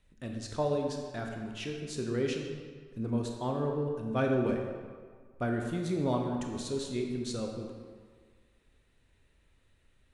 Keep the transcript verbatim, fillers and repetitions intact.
and his colleagues after mature consideration in the most honorable and vital way, by refusing longer to associate himself with